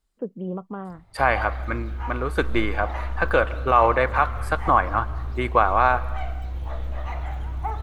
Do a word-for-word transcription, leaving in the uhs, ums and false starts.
ฝึกดีมากใช่ครับมันมันรู้สึกดีครับถ้าเกิดเราได้พักสักหน่อยเนาะดีกว่าว่า